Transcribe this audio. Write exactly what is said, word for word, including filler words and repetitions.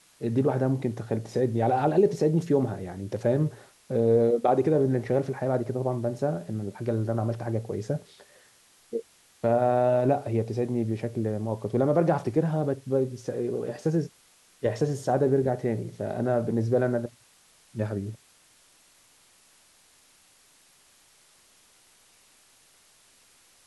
دي لوحدها ممكن تخلي تساعدني، على على الاقل تساعدني في يومها، يعني انت فاهم. آه بعد كده بالانشغال في الحياه بعد كده طبعا بنسى ان الحاجه اللي انا عملت حاجه كويسه. فلا هي بتساعدني بشكل مؤقت، ولما برجع افتكرها بت... بت... احساس احساس السعاده بيرجع تاني. فانا بالنسبه لي انا. يا حبيبي.